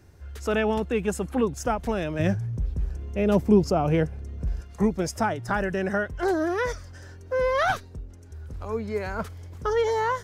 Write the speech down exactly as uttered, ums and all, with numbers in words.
So they won't think it's a fluke. Stop playing, man. Ain't no flukes out here. Grouping's tight, tighter than her. Uh, uh. Oh yeah. Oh yeah.